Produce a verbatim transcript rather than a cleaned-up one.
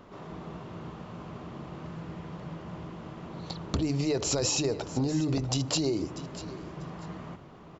привет сосед не любит детей